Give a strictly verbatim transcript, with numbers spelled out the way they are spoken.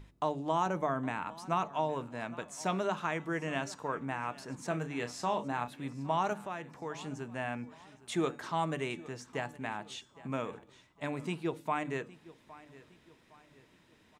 a lot of our maps, not all of them, but some of the hybrid and escort maps and some of the assault maps, we've modified portions of them to accommodate this deathmatch mode. And we think you'll find it